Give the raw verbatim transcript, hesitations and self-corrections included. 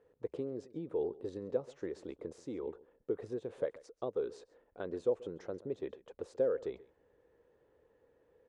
The king's evil is industriously concealed because it affects others and is often transmitted to posterity.